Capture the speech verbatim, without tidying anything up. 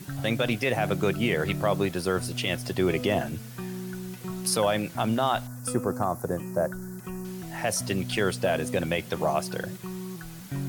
thing, but he did have a good year. He probably deserves a chance to do it again. So I'm I'm not super confident that Heston Kjerstad is going to make the roster.